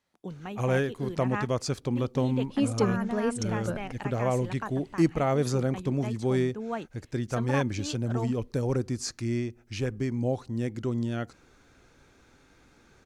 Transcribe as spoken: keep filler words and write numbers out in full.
Ale jako ta motivace v tomhletom jako dává logiku i právě vzhledem k tomu vývoji, který tam je, že se nemluví o teoreticky, že by mohl někdo nějak